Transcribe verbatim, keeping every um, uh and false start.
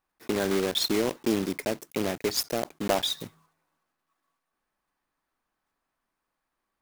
finalització indicat en aquesta base.